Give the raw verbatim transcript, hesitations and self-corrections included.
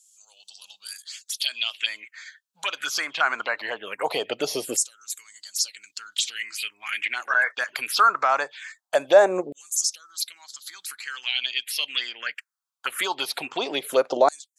rolled a little bit. It's ten nothing. But at the same time, in the back of your head, you're like, okay, but this is the starters going against second and third strings of the lines. You're not really right. that concerned about it. And then once the starters come off the field for Carolina, it's suddenly like the field is completely flipped. The line's